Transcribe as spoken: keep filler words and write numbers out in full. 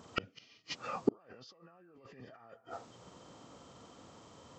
Right, and so now you're looking at